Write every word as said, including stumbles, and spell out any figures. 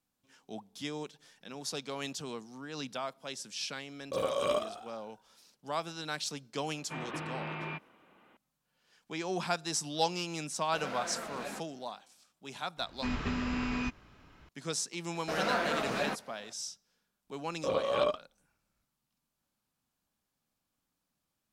or guilt, and also go into a really dark place of shame mentality as well, rather than actually going towards God. We all have this longing inside of us for a full life. We have that longing. Because even when we're in that negative headspace, we're wanting a way out of it.